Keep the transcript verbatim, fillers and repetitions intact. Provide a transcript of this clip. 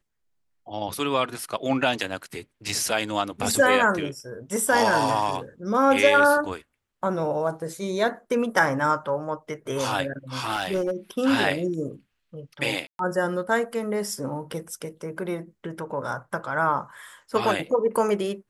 ああ、それはあれですか？オンラインじゃなくて、実際のあの場所で実際やってる。なんです。実際なんです。ああ、麻雀、ええ、すごい。あの、私やってみたいなと思ってて、で、はい、はい、で近所はい。に、えっと、ええ、麻雀の体験レッスンを受け付けてくれるとこがあったから、そこにはい。飛び込みで行っ